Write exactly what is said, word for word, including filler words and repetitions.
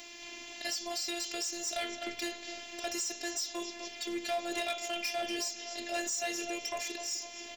As more serious persons are recruited, participants hope to recover their upfront charges and earn sizable profits.